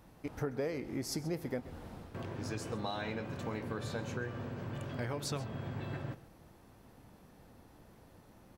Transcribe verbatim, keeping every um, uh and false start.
per day is significant. Is this the mine of the twenty-first century? I hope so.